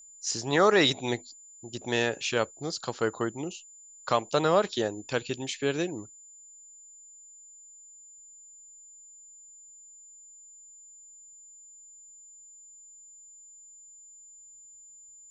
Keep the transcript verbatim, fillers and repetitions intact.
Siz niye oraya gitmek gitmeye şey yaptınız, kafaya koydunuz? Kampta ne var ki yani? Terk edilmiş bir yer değil mi?